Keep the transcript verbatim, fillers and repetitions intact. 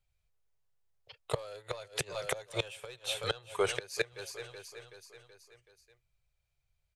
Qual, é- qual é que tinha- qual é que tinhas feito mesmo? Que eu esqueci.